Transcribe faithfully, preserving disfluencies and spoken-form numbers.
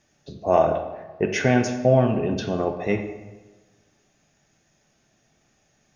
pod, it transformed into an opaque